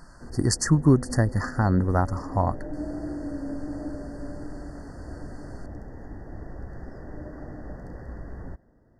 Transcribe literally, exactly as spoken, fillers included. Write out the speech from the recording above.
She is too good to take a hand without a heart.